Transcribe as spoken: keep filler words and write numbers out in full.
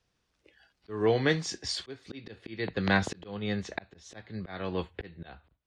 The Romans swiftly defeated the Macedonians at the Second Battle of Pydna.